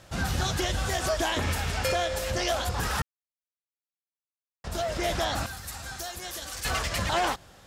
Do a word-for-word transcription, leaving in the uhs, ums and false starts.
中天电视台的这个对面的对面的，哎呀！